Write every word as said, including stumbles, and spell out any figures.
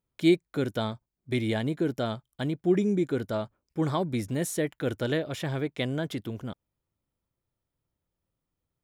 Cake करतां, बिर्यानी करतां आनी पुडिंग बी करतां, पूण हांव बिझनस सॅट करतलें अशें हांवें केन्ना चिंतूंक ना.